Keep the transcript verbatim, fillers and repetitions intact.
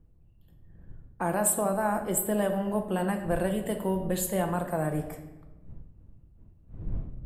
Arazoa da ez dela egongo planak berregiteko beste hamarkadarik.